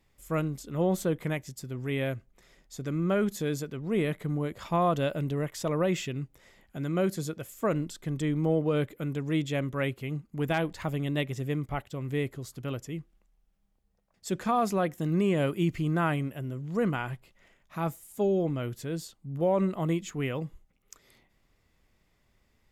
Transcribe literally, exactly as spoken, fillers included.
front and also connected to the rear. So the motors at the rear can work harder under acceleration, and the motors at the front can do more work under regen braking without having a negative impact on vehicle stability. So cars like the Neo E P nine and the Rimac have four motors, one on each wheel.